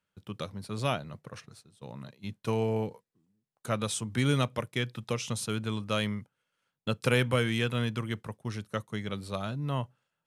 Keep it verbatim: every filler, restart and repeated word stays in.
utakmica zajedno prošle sezone. I to kada su bili na parketu točno se vidjelo da im da trebaju jedan i drugi prokužiti kako igrati zajedno.